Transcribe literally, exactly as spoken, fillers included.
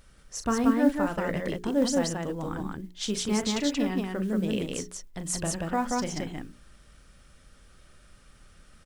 Spying her father at the other side of the lawn, she snatched her hand from the maid's and sped across to him.